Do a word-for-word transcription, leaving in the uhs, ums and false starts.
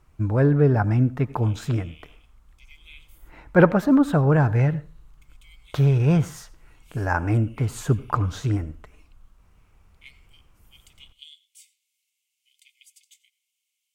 Vuelve la mente consciente. Pero pasemos ahora a ver qué es la mente subconsciente.